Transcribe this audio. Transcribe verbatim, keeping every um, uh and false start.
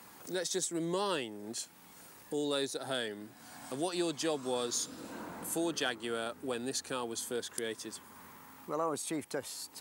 let's just remind all those at home of what your job was for Jaguar when this car was first created. Well, I was Chief Test